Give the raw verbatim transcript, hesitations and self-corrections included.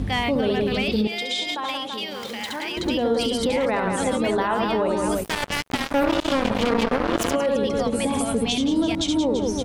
Congratulations. Thank you. For those who stood around in a loud voice. Komen-komen ya.